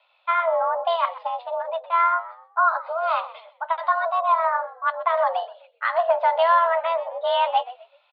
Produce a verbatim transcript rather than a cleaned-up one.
নদী আছে, সেই নদীটা ও হ্যাঁ ওটা তো আমাদের আহ, পদ্মা নদী। আমি যদিও আমাদের গিয়ে দেখছি